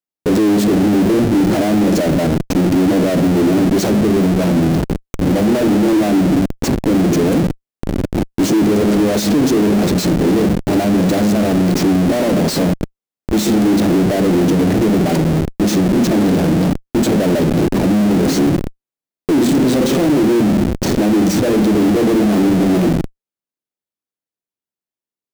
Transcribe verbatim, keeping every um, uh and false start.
Jadi sebelum itu cara mencapai di negara ini bisa berubah. Bagaimana dengan kerja? Sudah berhasil jadi aset sebelum alam jasa dan cinta rasa. Isu cari baru jadi kehidupan. Isu cari lagi, coba lagi, komunikasi. Isu sesuatu ini, namun saya juga bagaimana dengan